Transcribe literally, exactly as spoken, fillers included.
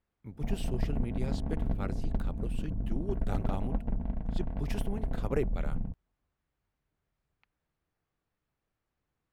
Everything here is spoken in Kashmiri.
بہٕ چھس سوشل میڈیاہس پیٹھ فرضی خبرو سۭتۍ تیوٗت تنگ آمت ز بہٕ چھس نہٕ وۄنۍ خبرے پران۔